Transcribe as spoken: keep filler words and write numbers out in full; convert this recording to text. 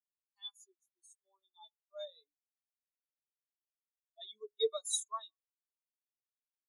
passage this morning, I pray that you would give us strength